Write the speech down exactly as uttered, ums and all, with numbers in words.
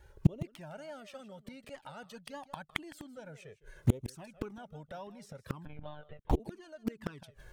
મને ક્યારેય આશા નહોતી કે આ જગ્યા આટલી સુંદર હશે. વેબસાઇટ પરના ફોટાઓની સરખામણીમાં તે ખૂબ જ અલગ દેખાય છે.